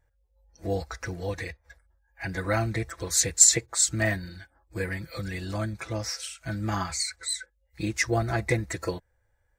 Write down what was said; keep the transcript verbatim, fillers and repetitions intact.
Walk toward it, and around it will sit six men wearing only loincloths and masks, each one identical.